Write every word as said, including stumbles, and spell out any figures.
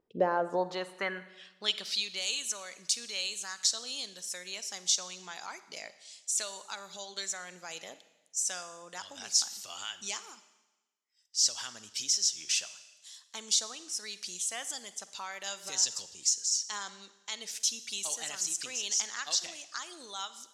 Basel just in like a few days, or in two days actually, in the thirtieth, I'm showing my art there. So our holders are invited. So that oh, will be fun. That's fun. Yeah. So how many pieces are you showing? I'm showing three pieces, and it's a part of... Physical uh, pieces. Um, N F T pieces oh, N F T on screen. Pieces. And actually, okay. I love